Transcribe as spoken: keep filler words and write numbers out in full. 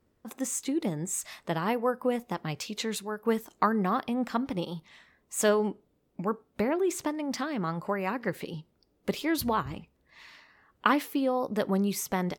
of the students that I work with, that my teachers work with, are not in company. So we're barely spending time on choreography. But here's why. I feel that when you spend